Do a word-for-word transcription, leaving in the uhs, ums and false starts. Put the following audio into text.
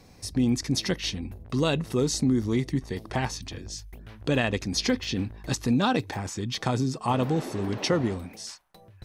This means constriction. Blood flows smoothly through thick passages. But at a constriction, a stenotic passage causes audible fluid turbulence.